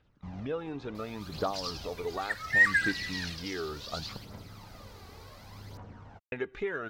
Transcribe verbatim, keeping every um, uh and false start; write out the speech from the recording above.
millions and millions of dollars over the last ten, fifteen years on Trump. It appears